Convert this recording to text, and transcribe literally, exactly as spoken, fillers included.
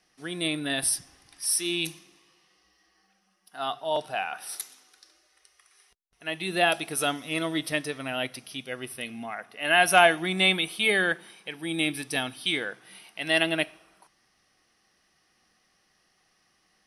rename this C uh, all pass. And I do that because I'm anal retentive and I like to keep everything marked. And as I rename it here, it renames it down here. And then I'm going to